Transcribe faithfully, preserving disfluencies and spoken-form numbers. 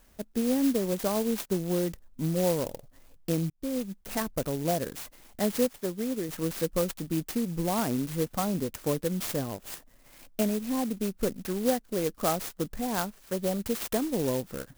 At the end there was always the word moral in big capital letters, as if the readers were supposed to be too blind to find it for themselves, and it had to be put directly across the path for them to stumble over.